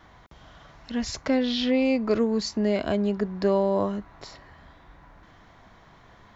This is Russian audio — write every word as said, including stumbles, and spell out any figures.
расскажи грустный анекдот